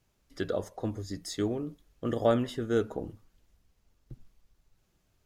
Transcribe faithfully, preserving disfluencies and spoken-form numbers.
Sie achtet auf Komposition und räumliche Wirkung.